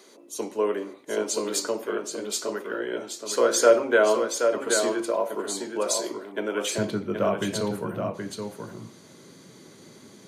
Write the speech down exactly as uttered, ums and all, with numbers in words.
some bloating and some discomfort in his stomach area. So I sat him down so I sat and him proceeded down to offer him a blessing, and then I chanted the Davids over him.